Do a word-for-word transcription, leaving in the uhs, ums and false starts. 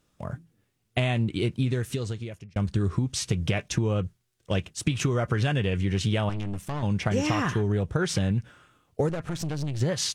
more. And it either feels like you have to jump through hoops to get to a, like, speak to a representative. You're just yelling in the phone, trying yeah. to talk to a real person, or that person doesn't exist.